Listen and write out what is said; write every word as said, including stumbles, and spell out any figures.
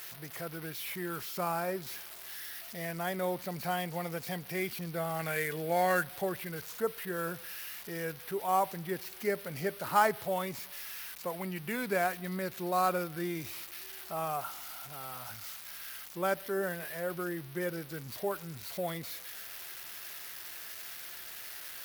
because of its sheer size. And I know sometimes one of the temptations on a large portion of Scripture is to often just skip and hit the high points. But when you do that, you miss a lot of the uh, uh, letter and every bit of important points